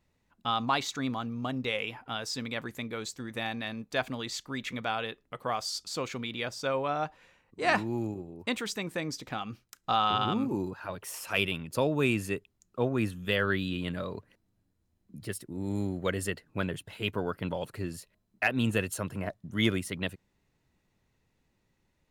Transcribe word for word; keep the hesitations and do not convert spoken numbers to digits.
uh, my stream on Monday, uh, assuming everything goes through then, and definitely screeching about it across social media. So, uh, yeah, Ooh. interesting things to come. Um, Ooh, how exciting. It's always, always very, you know, just, ooh, what is it when there's paperwork involved? Because that means that it's something that really significant.